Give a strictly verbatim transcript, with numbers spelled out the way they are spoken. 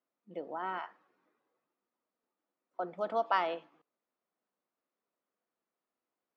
หรือว่าคนทั่วๆไป